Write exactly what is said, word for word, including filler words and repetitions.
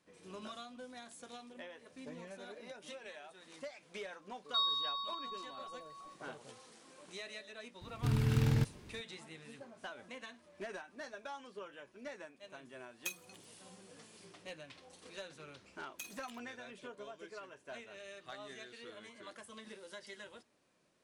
Numarandırma ya sırlandırma evet. Yapayım mı yoksa? Yok şöyle ya. Tek bir yer nokta atışı yap. on iki numara. Diğer yerlere ayıp olur ama Köyceğiz diyebilirim. Tabii. Neden? Neden? Neden? Ben onu soracaktım. Neden? Neden Caner'cim? Neden? Güzel bir soru. Ha, sen bu neden üç dört defa tekrarla istersen. Hayır, e, bazı yerleri hani makaslanabilir özel şeyler var.